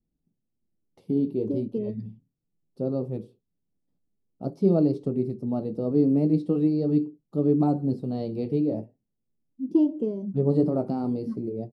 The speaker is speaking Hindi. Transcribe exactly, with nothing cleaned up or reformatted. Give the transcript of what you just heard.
ठीक है ठीक ठीक है। है। चलो फिर, अच्छी वाली स्टोरी थी तुम्हारी तो। अभी मेरी स्टोरी अभी कभी बाद में सुनाएंगे, ठीक है। ठीक है। अभी मुझे थोड़ा काम है इसलिए।